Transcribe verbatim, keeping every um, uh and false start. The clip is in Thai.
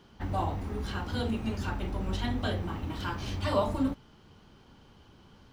บอกลูกค้าเพิ่มนิดนึงค่ะเป็นโปรโมชั่นเปิดใหม่นะคะถ้าเกิดว่าคุณ